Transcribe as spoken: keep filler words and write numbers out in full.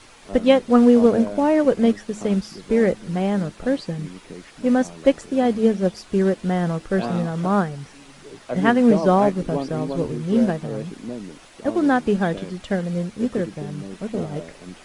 But yet, when we will inquire what makes the same spirit man or person, we must fix the ideas of spirit, man, or person in our minds, and having resolved with ourselves what we mean by them, it will not be hard to determine in either of them, or the like,